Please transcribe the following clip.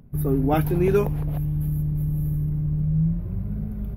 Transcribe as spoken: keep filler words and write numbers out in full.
So we wash the needle.